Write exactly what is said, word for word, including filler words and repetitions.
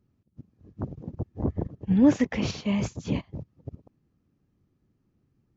музыка счастья